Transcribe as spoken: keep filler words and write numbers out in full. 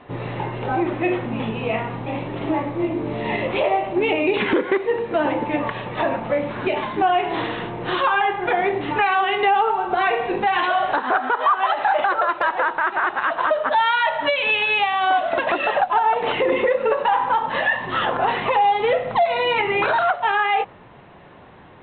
Yeah. Hit me. It's like a heartbreak. Yes, my heart burns. Now I know what life's about. I can hear